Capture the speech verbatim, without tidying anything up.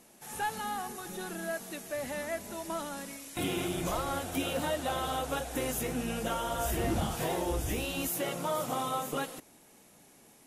सलाम जुर्रत पे है तुम्हारी, ईमान की हलावत जिंदा है, मोदी से मोहब्बत।